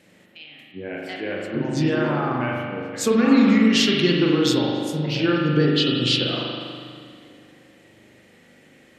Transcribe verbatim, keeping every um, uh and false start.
Yes, yes. We will see yeah. So maybe you should give the results and you're the bitch of the show.